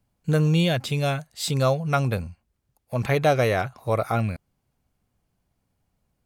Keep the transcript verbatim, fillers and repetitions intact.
नोंनि आथिङा सिङाव नांदों, अन्थाइ दागाया हर आंनो।